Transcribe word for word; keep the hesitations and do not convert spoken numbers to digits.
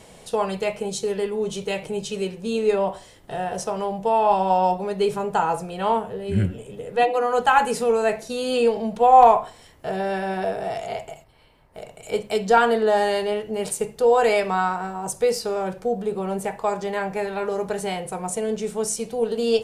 Sono i tecnici delle luci, i tecnici del video, eh, sono un po' come dei fantasmi, no? Le- Mm. le- le- vengono notati solo da chi un po' eh, è, è- è già nel, nel- nel settore, ma spesso il pubblico non si accorge neanche della loro presenza. Ma se non ci fossi tu lì